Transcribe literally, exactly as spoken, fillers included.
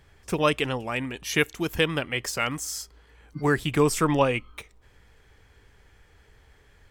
to like an alignment shift with him that makes sense, where he goes from like